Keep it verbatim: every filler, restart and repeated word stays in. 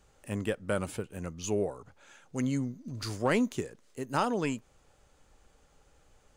and get benefit and absorb. When you drink it, it not only